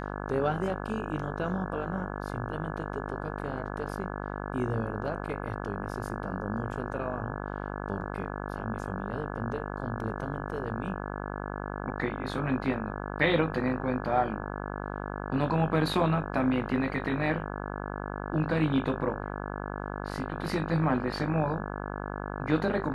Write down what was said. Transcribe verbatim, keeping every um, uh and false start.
te vas de aquí y no te vamos a pagar nada, simplemente te toca quedarte así. Y de verdad que estoy necesitando mucho el trabajo porque, o sea, mi familia depende completamente de mí. Ok, eso lo entiendo. Pero ten en cuenta algo. Uno como persona también tiene que tener un cariñito propio. Si tú te sientes mal de ese modo, yo te recomiendo